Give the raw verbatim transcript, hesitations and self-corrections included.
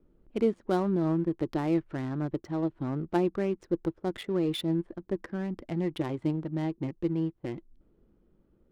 It is well known that the diaphragm of a telephone vibrates with the fluctuations of the current energizing the magnet beneath it.